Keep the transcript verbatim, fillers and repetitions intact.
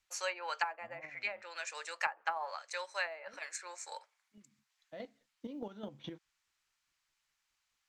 所以我大概在十点钟的时候就赶到了，就会很舒服。嗯，哎，英国这种皮肤